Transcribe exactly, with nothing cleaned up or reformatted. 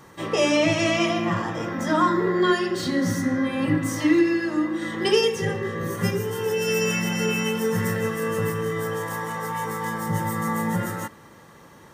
Yeah, I don't know, you just need to, need to feel.